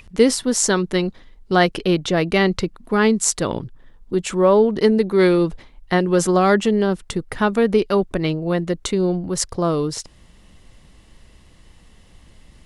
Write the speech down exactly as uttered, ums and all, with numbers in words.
This was something like a gigantic grindstone, which rolled in the groove and was large enough to cover the opening when the tomb was closed.